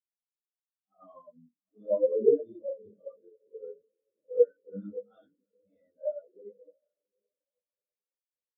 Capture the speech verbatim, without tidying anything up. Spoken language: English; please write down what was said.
Um, you know, we're really talking about this for, for, for another time. And uh, we're